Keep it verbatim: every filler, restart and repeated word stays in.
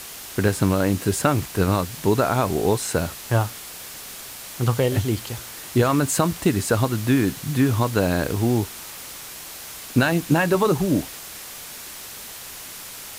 For det som var interessant, det var at både jeg og Åse... Ja, men dere er litt like. Ja, men samtidig så hadde du... Du hadde hun... Nei, nei, da var det hun.